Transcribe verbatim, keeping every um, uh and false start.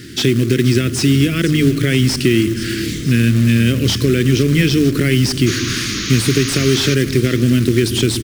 modernizacji armii ukraińskiej, o szkoleniu żołnierzy ukraińskich, więc tutaj cały szereg tych argumentów jest przez